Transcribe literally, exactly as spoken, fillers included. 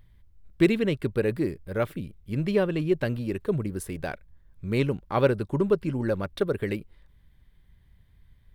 பிரிவினைக்குப் பிறகு, ரஃபி இந்தியாவிலேயே தங்கியிருக்க முடிவு செய்தார், மேலும் அவரது குடும்பத்தில் உள்ள மற்றவர்களை.